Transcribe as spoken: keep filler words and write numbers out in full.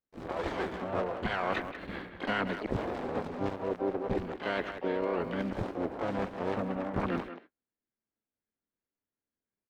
Tax bill, and then we'll come up with